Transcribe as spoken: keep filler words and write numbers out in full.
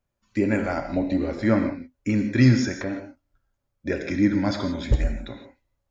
tiene la motivación intrínseca de adquirir más conocimiento.